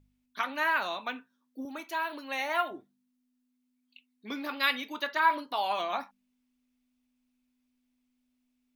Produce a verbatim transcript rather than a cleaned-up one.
ครั้งหน้าเหรอมันกูไม่จ้างมึงแล้วมึงทำงานอย่างนี้กูจะจ้างมึงต่อเหรอ